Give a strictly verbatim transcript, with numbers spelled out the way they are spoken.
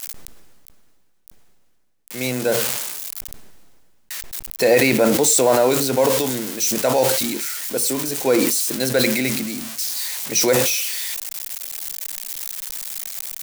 مين ده؟ تقريبا. بص، وانا ويجز برضو مش متابعه كتير، بس ويجز كويس بالنسبة للجيل الجديد، مش وحش.